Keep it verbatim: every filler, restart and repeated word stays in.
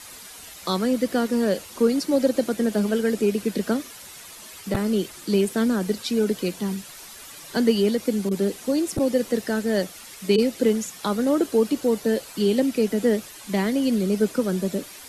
அவன் எதுக்காக குயின்ஸ் மோதிரத்தை பத்தின தகவல்களை தேடிக்கிட்டு இருக்கான்? டேனி லேசான அதிர்ச்சியோடு கேட்டான். அந்த ஏலத்தின் போது குயின்ஸ் மோதிரத்திற்காக தேவ் பிரின்ஸ் அவனோடு போட்டி போட்டு ஏலம் கேட்டது டேனியின் நினைவுக்கு வந்தது.